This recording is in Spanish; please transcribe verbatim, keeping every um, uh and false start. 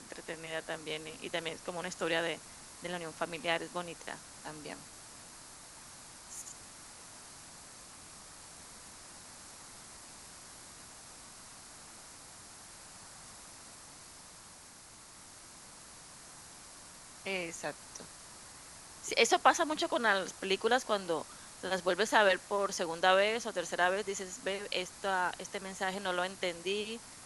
entretenida también y, y también es como una historia de, de la unión familiar, es bonita también. Exacto. Sí, eso pasa mucho con las películas cuando las vuelves a ver por segunda vez o tercera vez, dices, ve, esta, este mensaje no lo entendí,